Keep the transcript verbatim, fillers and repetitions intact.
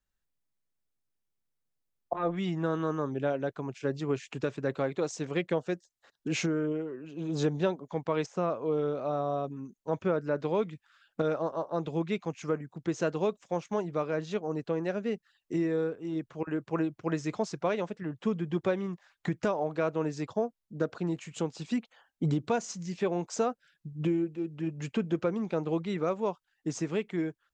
Ah oui, non, non, non, mais là, là, comme tu l'as dit, ouais, je suis tout à fait d'accord avec toi. C'est vrai qu'en fait, je j'aime bien comparer ça euh, à un peu à de la drogue. Euh, un, un- un drogué, quand tu vas lui couper sa drogue, franchement, il va réagir en étant énervé. Et, euh, et pour le, pour les, pour les écrans, c'est pareil. En fait, le taux de dopamine que tu as en regardant les écrans, d'après une étude scientifique, il n'est pas si différent que ça de, de- de- du taux de dopamine qu'un drogué il va avoir. Et c'est vrai que